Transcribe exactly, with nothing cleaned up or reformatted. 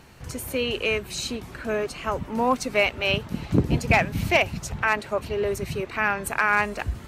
to see if she could help motivate me into getting fit and hopefully lose a few pounds. And